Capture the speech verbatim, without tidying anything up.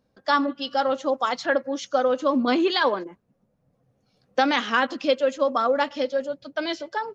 ધક્કામુક્કી કરો છો, પાછળ પુશ કરો છો, મહિલાઓને તમે હાથ ખેંચો છો, બાવડા ખેંચો છો, તો તમે શું કામ